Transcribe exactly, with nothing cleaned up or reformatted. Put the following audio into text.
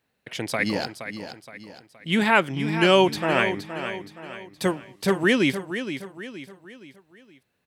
cycle, yeah, cycle, yeah, cycle, yeah. cycle. You have you no have time, no time to to really to really to really to really to really